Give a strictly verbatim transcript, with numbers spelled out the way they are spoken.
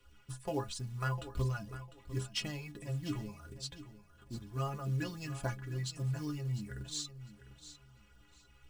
force in Mount Pelée, if chained and utilized, would run a million factories a million years.